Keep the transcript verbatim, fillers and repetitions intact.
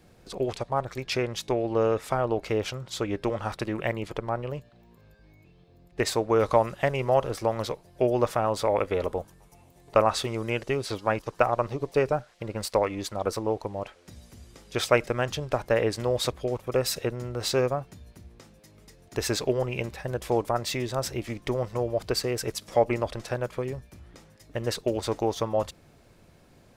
It's automatically changed all the file location, so you don't have to do any of it manually. This will work on any mod as long as all the files are available. The last thing you need to do is just write up the add-on hookup data, and you can start using that as a local mod. Just like to mention that there is no support for this in the server. This is only intended for advanced users. If you don't know what this is, it's probably not intended for you. And this also goes for mods